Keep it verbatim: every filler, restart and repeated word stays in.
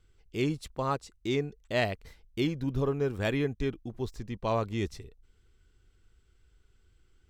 H পাঁচ N এক এই দু'ধরনের ভ্যারিয়েন্টের উপস্থিতি পাওয়া গিয়েছে